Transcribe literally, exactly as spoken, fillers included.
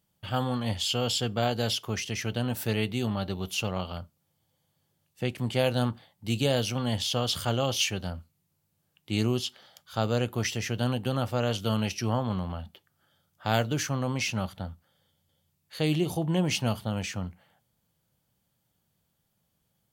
همون احساس بعد از کشته شدن فردی اومده بود سراغم. فکر میکردم دیگه از اون احساس خلاص شدم. دیروز خبر کشته شدن دو نفر از دانشجوهامون اومد. هر دوشون رو میشناختم. خیلی خوب نمیشناختمشون.